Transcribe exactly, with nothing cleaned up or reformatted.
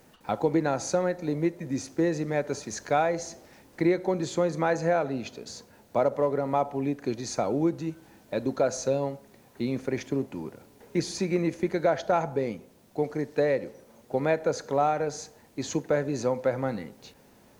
A combinação entre limite de despesa e metas fiscais cria condições mais realistas para programar políticas de saúde, educação e infraestrutura. Isso significa gastar bem, com critério, com metas claras e supervisão permanente.